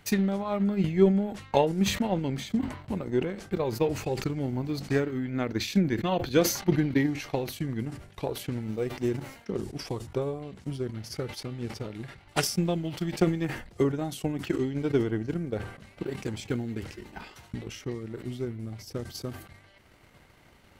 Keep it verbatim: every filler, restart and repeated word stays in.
Silme var mı? Yiyor mu? Almış mı? Almamış mı? Ona göre biraz daha ufaltırım olmadı diğer öğünlerde. Şimdi ne yapacağız? Bugün D üç kalsiyum günü. Kalsiyumumu da ekleyelim. Şöyle ufak da üzerine serpsem yeterli. Aslında multivitamini öğleden sonraki öğünde de verebilirim de. Dur eklemişken onu da ekleyeyim ya. Bunu da şöyle üzerinden serpsem.